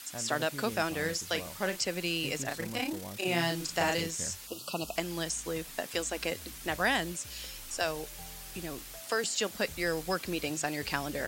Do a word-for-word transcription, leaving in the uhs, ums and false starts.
startup co-founders, like well. productivity Thank is everything, so and that Take is care. kind of endless loop that feels like it never ends. So, you know, first you'll put your work meetings on your calendar.